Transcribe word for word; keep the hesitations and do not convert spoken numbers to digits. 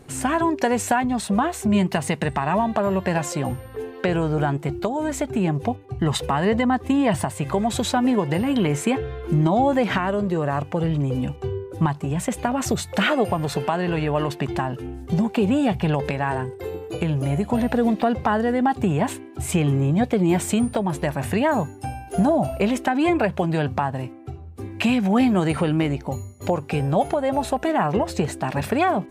Pasaron tres años más mientras se preparaban para la operación, pero durante todo ese tiempo, los padres de Matías, así como sus amigos de la iglesia, no dejaron de orar por el niño. Matías estaba asustado cuando su padre lo llevó al hospital. No quería que lo operaran. El médico le preguntó al padre de Matías si el niño tenía síntomas de resfriado. No, él está bien, respondió el padre. Qué bueno, dijo el médico, porque no podemos operarlo si está resfriado.